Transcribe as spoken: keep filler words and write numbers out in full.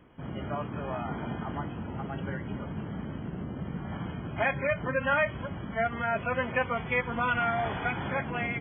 it's also uh, a much a much better ecosystem. That's it for tonight from uh, Southern Tip of Cape Romano. Cut strictly.